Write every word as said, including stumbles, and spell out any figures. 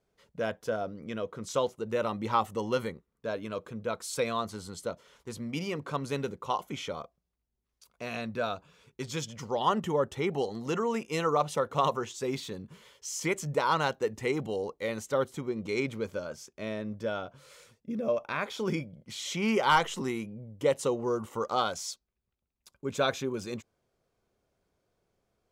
that, um, you know, consults the dead on behalf of the living, that, you know, conducts seances and stuff. This medium comes into the coffee shop and uh, is just drawn to our table and literally interrupts our conversation, sits down at the table and starts to engage with us. And, uh, you know, actually, she actually gets a word for us, which actually was interesting.